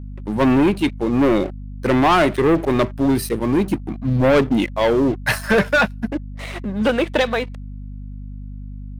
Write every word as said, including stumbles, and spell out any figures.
вони, типу, ну, тримають руку на пульсі, вони, типу, модні, ау. До них треба йти.